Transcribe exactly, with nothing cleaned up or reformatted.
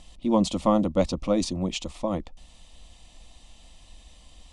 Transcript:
He wants to find a better place in which to fight.